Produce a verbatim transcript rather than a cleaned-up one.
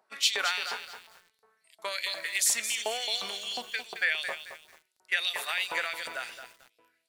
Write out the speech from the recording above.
tirar esse mioma no útero dela e ela vai engravidar.